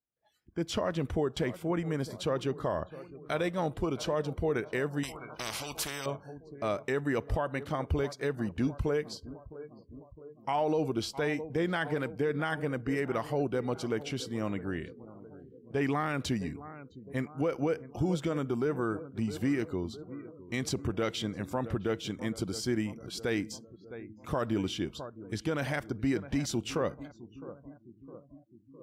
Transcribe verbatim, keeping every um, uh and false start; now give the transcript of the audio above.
The charging port take forty minutes to charge your car. Are they going to put a charging port at every uh, hotel, uh, every apartment complex, every duplex, all over the state? They're not going to, they're not going to be able to hold that much electricity on the grid. They lying to you. And what, what, who's going to deliver these vehicles into production and from production into the city, states, car dealerships? It's going to have to be a diesel truck.